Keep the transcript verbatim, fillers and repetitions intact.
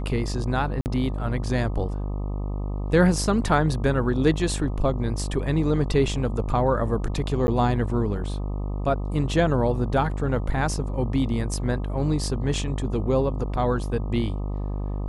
case is not indeed unexampled. There has sometimes been a religious repugnance to any limitation of the power of a particular line of rulers, but, in general, the doctrine of passive obedience meant only submission to the will of the powers that be.